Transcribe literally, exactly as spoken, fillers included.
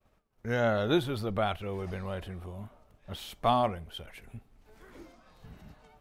Yeah, this is the battle we've been waiting for. A sparring session.